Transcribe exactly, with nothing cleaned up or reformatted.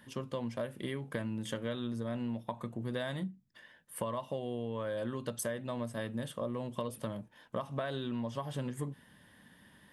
شرطة ومش عارف ايه، وكان شغال زمان محقق وكده يعني. فراحوا قالوا له طب ساعدنا وما ساعدناش، فقال لهم خلاص تمام. راح بقى المشرحة عشان يشوف